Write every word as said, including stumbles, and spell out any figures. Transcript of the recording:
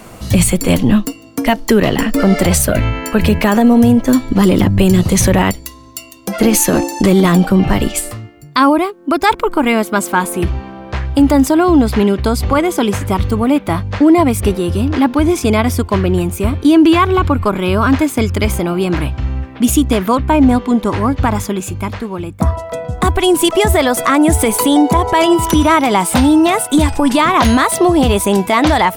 es eterno. Captúrala con Tresor, porque cada momento vale la pena atesorar. Tresor de Lancôme París. Ahora, votar por correo es más fácil. En tan solo unos minutos puedes solicitar tu boleta. Una vez que llegue, la puedes llenar a su conveniencia y enviarla por correo antes del tres de noviembre. Visite vote by mail punto org para solicitar tu boleta. A principios de los años sesenta, para inspirar a las niñas y apoyar a más mujeres entrando a la